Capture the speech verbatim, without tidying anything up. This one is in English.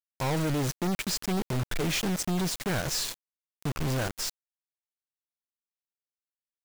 all that is interesting in patients in distress, he possessed.